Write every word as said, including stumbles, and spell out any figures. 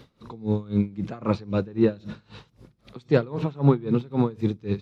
como en guitarras, en baterías. Hostia, lo hemos pasado muy bien, no sé cómo decirte.